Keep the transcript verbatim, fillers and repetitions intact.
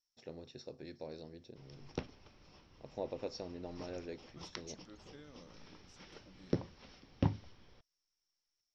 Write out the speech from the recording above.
La moitié sera payée par les invités. Mais... Après, on va pas faire ça un énorme mariage avec plus de quinze ans. Tu peux faire, euh, c'est